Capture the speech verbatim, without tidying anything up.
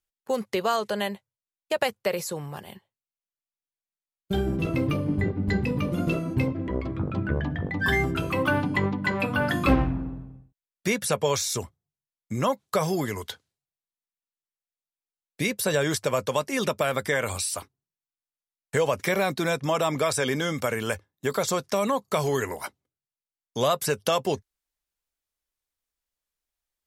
Puntti Valtonen ja Petteri Summanen. Pipsapossu. Nokkahuilut. Pipsa ja ystävät ovat iltapäiväkerhossa. He ovat kerääntyneet Madame Gazelin ympärille, joka soittaa nokkahuilua. Lapset taput.